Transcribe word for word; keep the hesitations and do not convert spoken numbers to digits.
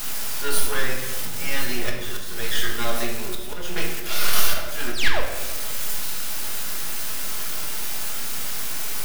this way and the edges to make sure nothing moves. Once you make it through the